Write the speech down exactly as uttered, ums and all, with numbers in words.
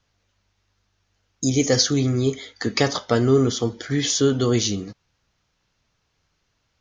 Il est à souligner que quatre panneaux ne sont plus ceux d'origine.